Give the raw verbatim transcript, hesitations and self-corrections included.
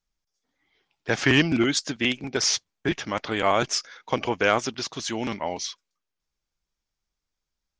Der Film löste wegen des Bildmaterials kontroverse Diskussionen aus.